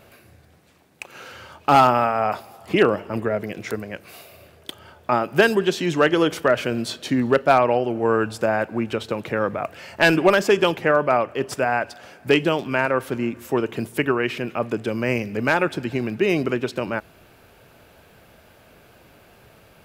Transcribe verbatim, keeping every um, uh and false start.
Uh, here, I'm grabbing it and trimming it. Uh, then we just use regular expressions to rip out all the words that we just don't care about. And when I say don't care about, it's that they don't matter for the, for the configuration of the domain. They matter to the human being, but they just don't matter.